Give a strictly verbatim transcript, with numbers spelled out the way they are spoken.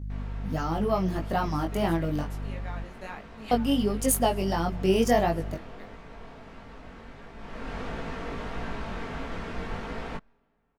ಯಾರೂ ಅವನ ಹತ್ರ ಮಾತೇ ಆಡೋಲ್ಲ. ಬಗ್ಗೆ ಯೋಚಿಸ್ದಾಗೆಲ್ಲ ಬೇಜಾರಾಗುತ್ತೆ.